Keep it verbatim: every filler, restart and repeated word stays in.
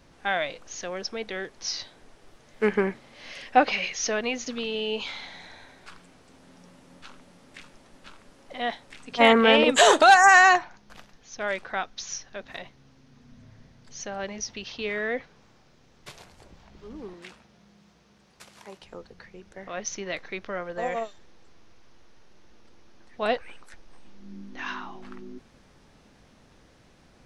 Alright, so where's my dirt? Mm-hmm. Okay, so it needs to be... Eh, I can't aim! Ah! Sorry, crops. Okay. So it needs to be here. Ooh. I killed a creeper. Oh, I see that creeper over there. Oh. What? No.